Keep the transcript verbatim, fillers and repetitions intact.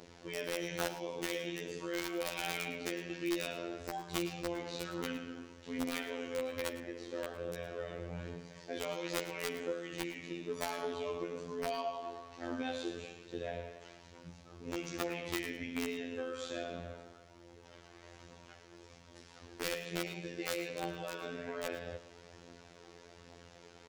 With a highway through I intend to be a fourteen point sermon. We might want to go ahead and get started on that right away. As always, I want to encourage you to keep your Bibles open throughout our message today. Luke twenty-two, beginning in verse seven. Then came the day of unleavened bread.